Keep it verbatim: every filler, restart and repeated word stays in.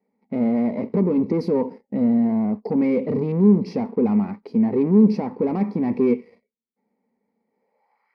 Ehm, è proprio inteso, ehm, come rinuncia a quella macchina, rinuncia a quella macchina che